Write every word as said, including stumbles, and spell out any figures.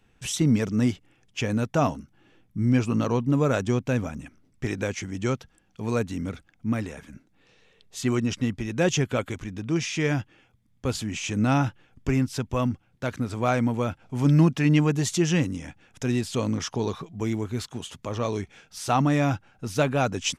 Всемирный Чайнатаун Международного радио Тайваня. Передачу ведет Владимир Малявин. Сегодняшняя передача, как и предыдущая, посвящена принципам так называемого внутреннего достижения в традиционных школах боевых искусств. Пожалуй, самая загадочная